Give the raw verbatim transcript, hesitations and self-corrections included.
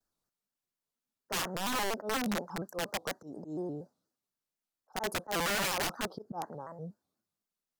การบ้านเริ่มเห็นทำตัวปกติดีใครจะไปรู้ว่าเขาคิดแบบนั้น